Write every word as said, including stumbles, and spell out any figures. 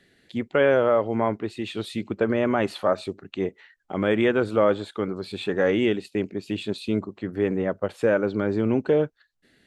Aqui para arrumar um PlayStation cinco também é mais fácil, porque a maioria das lojas, quando você chegar aí, eles têm PlayStation cinco que vendem a parcelas, mas eu nunca